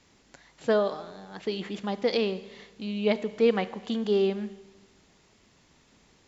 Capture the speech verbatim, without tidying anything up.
so uh so if it's my turn eh you you have to play my cooking game